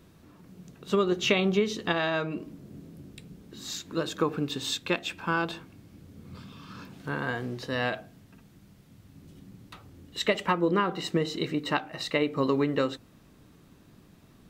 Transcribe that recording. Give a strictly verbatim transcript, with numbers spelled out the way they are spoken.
Some of the changes, um, let's go up into Sketchpad, and uh, Sketchpad will now dismiss if you tap escape or the Windows.